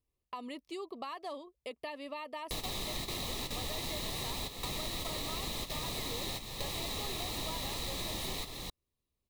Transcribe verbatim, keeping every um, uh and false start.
आ मृत्युक बादहु एकटा विवादास्पद व्यक्तित्व मदर टेरेसा अपन परमार्थ काज लेल कतेको लोक द्वारा प्रशंसित